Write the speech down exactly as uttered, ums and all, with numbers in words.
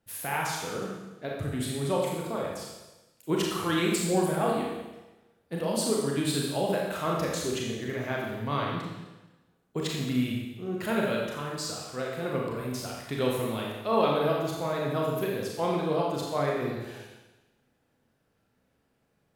faster at producing results for the clients, which creates more value. And also it reduces all that context switching that you're going to have in your mind, which can be kind of a time suck, right? Kind of a brain suck to go from like, oh, I'm going to help this client in health and fitness. Oh, I'm going to go help this client in